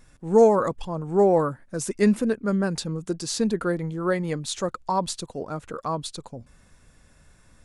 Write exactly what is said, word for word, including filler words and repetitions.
roar upon roar, as the infinite momentum of the disintegrating uranium struck obstacle after obstacle.